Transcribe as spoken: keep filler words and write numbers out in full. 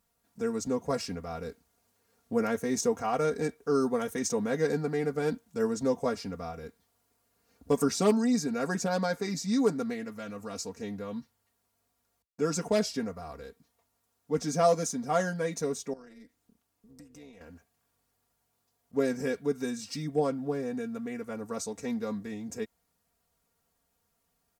There was no question about it. When I faced Okada, or when I faced Omega in the main event, there was no question about it. But for some reason, every time I face you in the main event of Wrestle Kingdom, there's a question about it. Which is how this entire Naito story began. With it, with his G one win and the main event of Wrestle Kingdom being taken.